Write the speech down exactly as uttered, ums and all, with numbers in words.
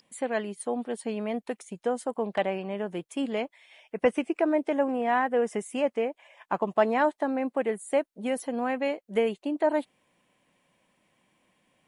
se realizó un procedimiento exitoso con Carabineros de Chile, específicamente la unidad de O S siete, acompañados también por el C E P y O S nueve de distintas regiones.